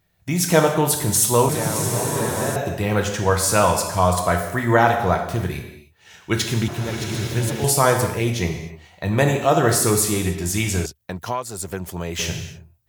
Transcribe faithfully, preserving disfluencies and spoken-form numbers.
These chemicals can slow down the damage to our cells caused by free radical activity, which can be connected to visible signs of aging and many other associated diseases and causes of inflammation.